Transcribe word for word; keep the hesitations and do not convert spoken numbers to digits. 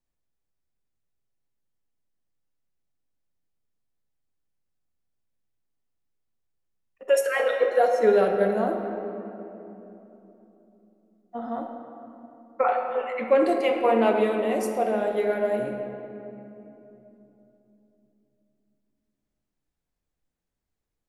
Esto está en otra ciudad, ¿verdad? Ajá. ¿Y cuánto tiempo en aviones para llegar ahí?